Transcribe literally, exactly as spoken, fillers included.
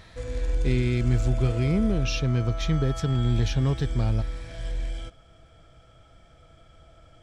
מבוגרים שמבקשים בעצם לשנות את מהלך.